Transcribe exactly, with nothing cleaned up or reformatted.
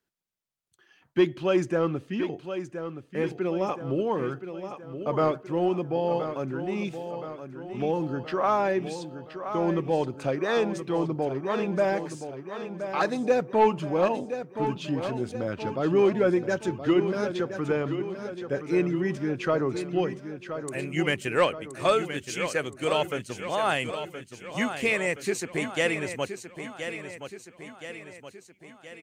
big plays down the field. Big plays down the field. And it's been a lot more about throwing the ball underneath, longer drives, throwing the ball to tight ends, throwing the ball to running backs. I think that bodes well for the Chiefs in this matchup. I really do. I think that's a good matchup for them that Andy Reid's going to try to exploit. And you mentioned it earlier, because the Chiefs have a good offensive line, you can't anticipate getting as much.